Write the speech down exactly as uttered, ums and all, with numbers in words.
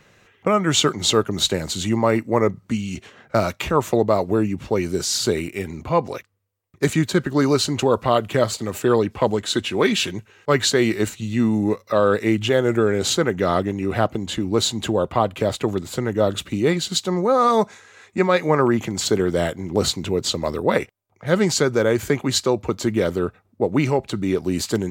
But under certain circumstances, you might want to be uh, careful about where you play this, say, in public. If you typically listen to our podcast in a fairly public situation, like say if you are a janitor in a synagogue and you happen to listen to our podcast over the synagogue's P A system, well, you might want to reconsider that and listen to it some other way. Having said that, I think we still put together what we hope to be at least an